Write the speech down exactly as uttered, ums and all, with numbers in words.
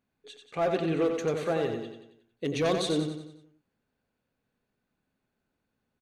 privately wrote to a friend, in Johnson,